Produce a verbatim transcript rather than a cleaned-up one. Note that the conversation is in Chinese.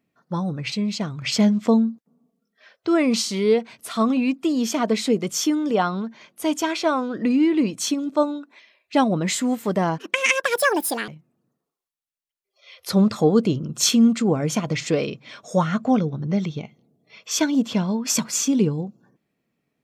往我们身上扇风，顿时藏于地下的水的清凉，再加上缕缕清风，让我们舒服的啊啊大叫了起来。从头顶倾注而下的水划过了我们的脸，像一条小溪流，